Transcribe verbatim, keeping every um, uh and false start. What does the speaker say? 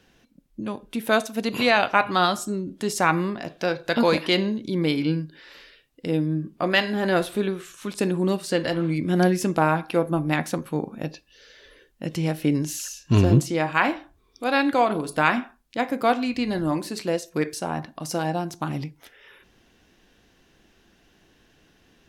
No, de første, for det bliver ret meget sådan det samme, at der, der okay. går igen i mailen. Øhm, og manden, han er jo selvfølgelig fuldstændig hundrede procent anonym. Han har ligesom bare gjort mig opmærksom på, at, at det her findes. Mm-hmm. Så han siger, hej, hvordan går det hos dig? Jeg kan godt lide din annonce slash website, og så er der en smiley.